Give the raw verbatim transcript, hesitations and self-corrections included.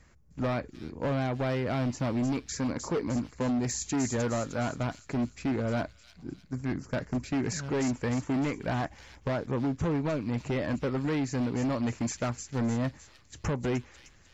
like on our way home tonight, we nicked some equipment from this studio, like that that computer, that that computer screen thing. If we nick that, right, but we probably won't nick it. And but the reason that we're not nicking stuff from here is probably